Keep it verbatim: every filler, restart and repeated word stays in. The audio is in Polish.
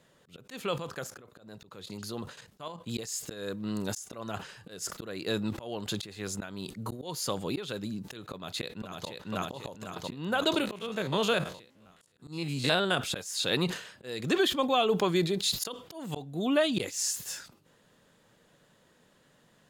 że tyflopodcast kropka net ukośnik zoom to jest strona, z której połączycie się z nami głosowo, jeżeli tylko macie na to, na to, na to. Na dobry początek może niewidzialna przestrzeń. Gdybyś mogła, Alu, powiedzieć, co to w ogóle jest?